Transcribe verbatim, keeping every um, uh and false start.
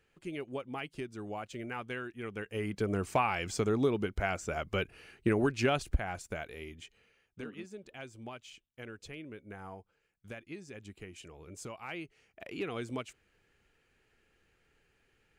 looking at what my kids are watching, and now they're, you know, they're eight and they're five, so they're a little bit past that. But, you know, we're just past that age. There mm-hmm. isn't as much entertainment now that is educational. And so I, you know, as much